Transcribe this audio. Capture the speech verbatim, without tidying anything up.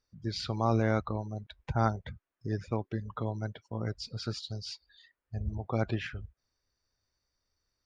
The Somalia government thanked the Ethiopian government for its assistance in Mogadishu.